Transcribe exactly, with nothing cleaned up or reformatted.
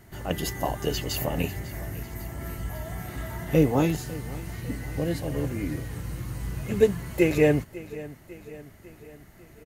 I just thought this was funny. Hey, White, what is all over you? You've been digging, digging, digging, digging, digging.